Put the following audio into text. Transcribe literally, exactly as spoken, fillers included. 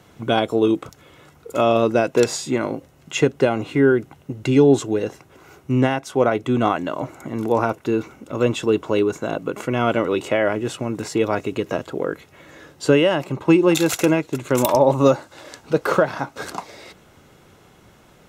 back loop uh, that this, you know, chip down here deals with. And that's what I do not know, and we'll have to eventually play with that, but for now I don't really care. I just wanted to see if I could get that to work. So yeah, completely disconnected from all the, the crap.